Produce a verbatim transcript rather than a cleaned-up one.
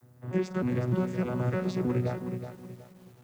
Está mirando hacia la barra de seguridad.